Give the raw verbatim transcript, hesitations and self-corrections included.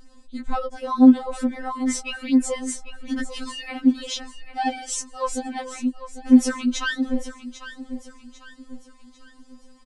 You probably all know from your own experiences the feeling of amnesia, that is, loss of memory concerning childhood.